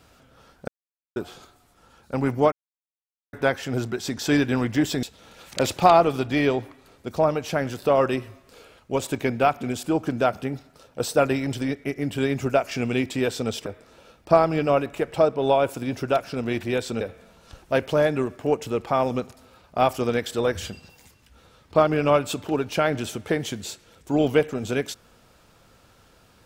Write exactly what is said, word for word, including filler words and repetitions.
And we've watched action has succeeded in reducing. As part of the deal, the Climate Change Authority was to conduct, and is still conducting, a study into the, into the introduction of an E T S in Australia. Palm United kept hope alive for the introduction of E T S in Australia. They plan to report to the Parliament after the next election. Palm United supported changes for pensions for all veterans and ex